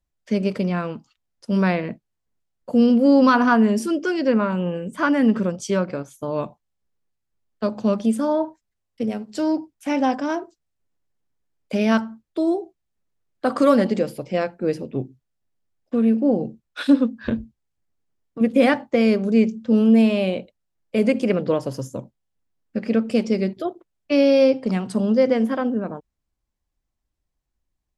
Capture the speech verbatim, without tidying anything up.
되게 그냥 정말 공부만 하는 순둥이들만 사는 그런 지역이었어. 그래서 거기서 그냥 쭉 살다가 대학도 나 그런 애들이었어. 대학교에서도. 그리고 우리 대학 때 우리 동네 애들끼리만 놀았었었어. 그렇게 되게 좁게 그냥 정제된 사람들만 만